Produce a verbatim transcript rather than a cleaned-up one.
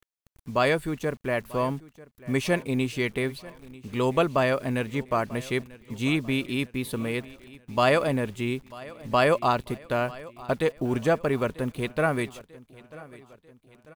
biofuture platform, mission ਇਨੀਸ਼ੀਏਟਿਵਜ਼, global bioenergy partnership ਜੀ B E ਪੀ ਸਮੇਤ bioenergy, ਬਾਇਓਆਰਥਿਕਤਾ ਅਤੇ ਊਰਜਾ ਪਰਿਵਰਤਨ ਖੇਤਰਾਂ ਵਿੱਚ